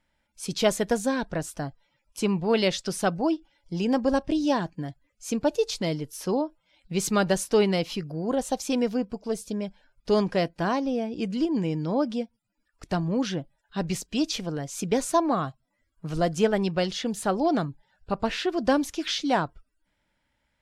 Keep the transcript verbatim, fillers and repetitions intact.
Сейчас это запросто. Тем более, что собой Лина была приятна. Симпатичное лицо, весьма достойная фигура со всеми выпуклостями, тонкая талия и длинные ноги. К тому же обеспечивала себя сама. Владела небольшим салоном по пошиву дамских шляп.